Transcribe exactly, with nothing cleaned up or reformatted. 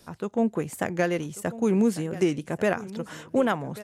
con questa gallerista, a cui il museo dedica peraltro una mostra.